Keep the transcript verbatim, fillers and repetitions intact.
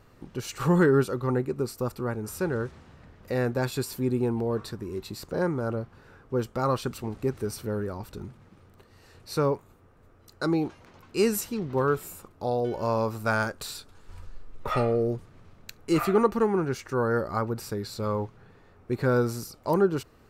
destroyers are going to get this left, right, and center, and that's just feeding in more to the HE spam meta, which battleships won't get this very often. So, I mean, is he worth all of that coal? If you're going to put him on a destroyer, I would say so, because on a destroyer,